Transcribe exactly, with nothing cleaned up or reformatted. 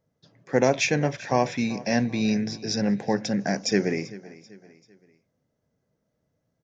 Production of coffee and beans is an important activity.